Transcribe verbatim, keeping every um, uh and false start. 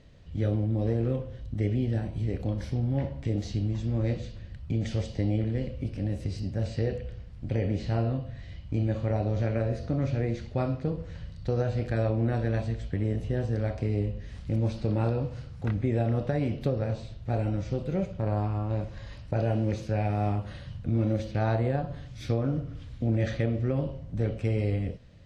y a un modelo de vida y de consumo que en sí mismo es insostenible y que necesita ser revisado y mejorado. Os agradezco no sabéis cuánto todas y cada una de las experiencias de las que hemos tomado cumplida nota, y todas para nosotros, para, para nuestra, nuestra área, son un ejemplo del que